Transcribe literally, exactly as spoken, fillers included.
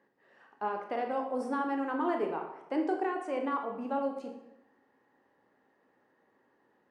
které bylo oznámeno na Maledivách. Tentokrát se jedná o bývalou přítomnost